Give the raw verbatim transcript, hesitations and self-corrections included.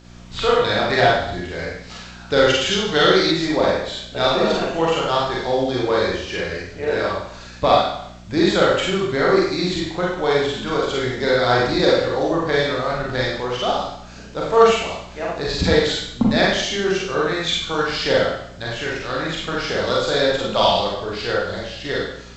Certainly, I'd be happy to, Jay. There's two very easy ways. Now, these, of course, are not the only ways, Jay. Yeah. You know, but these are two very easy, quick ways to do it so you can get an idea if you're overpaying or underpaying for stock. The first one yep. is takes next year's earnings per share. Next year's earnings per share. Let's say it's a dollar per share next year.